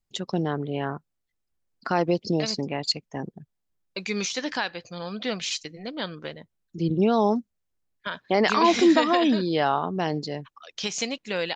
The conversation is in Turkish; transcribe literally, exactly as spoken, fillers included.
Çok önemli ya. Kaybetmiyorsun Evet. gerçekten de. E, Gümüşte de kaybetmen onu diyorum işte dinlemiyor musun beni? Dinliyorum. Ha, Yani gümüş altın daha iyi ya bence. kesinlikle öyle